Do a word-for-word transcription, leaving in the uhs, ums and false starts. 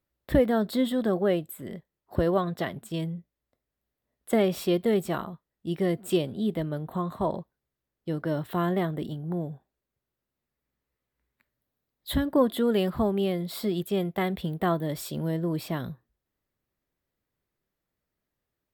退到蜘蛛的位子，回望展间，在斜对角一个简易的门框后，有个发亮的萤幕。穿过珠帘后面是一件单频道的行为录像。